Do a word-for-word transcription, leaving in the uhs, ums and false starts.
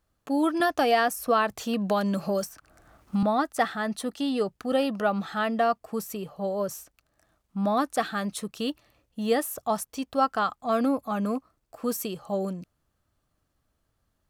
पूर्णतया स्वार्थी बन्नुहोस्, म चाहन्छु कि यो पुरै ब्रह्माण्ड खुसी होओस्, म चाहन्छु कि यस अस्तित्वका अणु अणु खुसी होऊन्।